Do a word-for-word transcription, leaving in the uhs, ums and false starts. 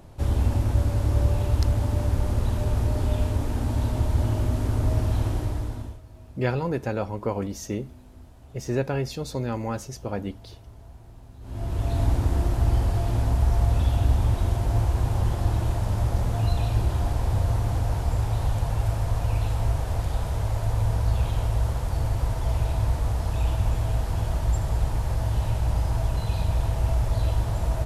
Garland est alors encore au lycée, et ses apparitions sont néanmoins assez sporadiques.